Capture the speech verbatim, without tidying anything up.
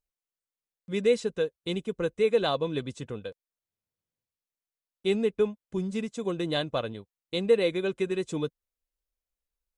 വിദേശത്ത് എനിക്ക് പ്രത്യേക ലാഭം ലഭിച്ചിട്ടുണ്ട്. എന്നിട്ടും പുഞ്ചിരിച്ചുകൊണ്ട് ഞാൻ പറഞ്ഞു, എന്റെ രേഖകൾക്കെതിരെ ചുമ